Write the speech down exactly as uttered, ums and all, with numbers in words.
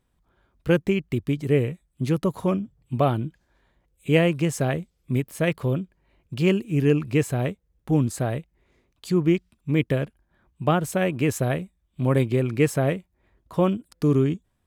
ᱯᱨᱚᱛᱤ ᱴᱤᱯᱤᱪ ᱨᱮ ᱡᱚᱛᱚᱠᱷᱚᱱ ᱵᱟᱱ ᱮᱭᱟᱭᱜᱮᱥᱟᱭ ᱢᱤᱛᱥᱟᱭ ᱠᱷᱚᱱ ᱜᱮᱞ ᱤᱨᱟᱹᱞ ᱜᱮᱥᱟᱭ ᱯᱩᱱ ᱥᱟᱭ ᱠᱤᱣᱵᱤᱠ ᱢᱤᱴᱟᱨ, ᱵᱟᱨᱥᱟᱭ ᱜᱮᱥᱟᱭ ᱢᱚᱲᱮᱜᱮᱞ ᱜᱮᱥᱟᱭ ᱠᱷᱚᱱ ᱛᱩᱨᱩᱭ